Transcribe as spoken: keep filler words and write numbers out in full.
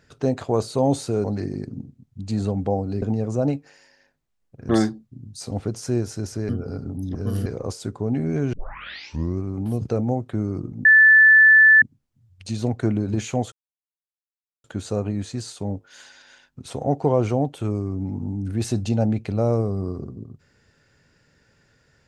certaine croissance euh, dans les, disons, bon, les dernières années. Euh, c'est- Ouais. c'est- En fait, c'est c'est- c'est, Mm. euh, euh, assez connu, Je- notamment que, disons que le- les chances que ça réussisse sont, sont encourageantes, euh, vu cette dynamique-là. euh,